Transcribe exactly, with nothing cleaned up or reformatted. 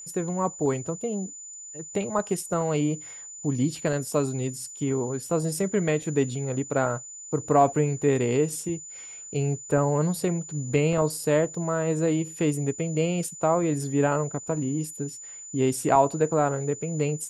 teve um apoio. Então tem, tem uma questão aí política, né, dos Estados Unidos, que os Estados Unidos sempre mete o dedinho ali para o próprio interesse. Então eu não sei muito bem ao certo, mas aí fez independência e tal, e eles viraram capitalistas, e aí se autodeclararam independentes.